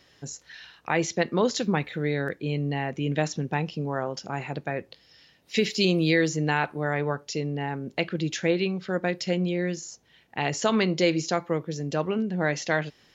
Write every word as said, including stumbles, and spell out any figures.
I spent most of my career in uh, the investment banking world. I had about fifteen years in that, where I worked in um, equity trading for about ten years, uh, some in Davy Stockbrokers in Dublin, where I started